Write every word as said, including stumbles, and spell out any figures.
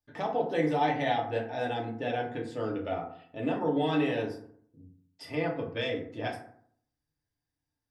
A couple things I have that that I'm that I'm concerned about, and number one is Tampa Bay. Yes,